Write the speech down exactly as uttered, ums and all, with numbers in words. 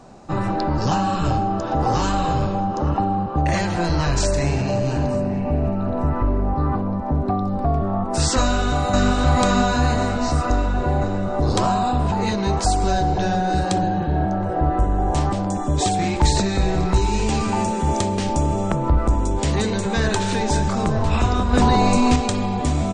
Love, love, everlasting. Sunrise, love in its splendor speaks to me in a metaphysical harmony.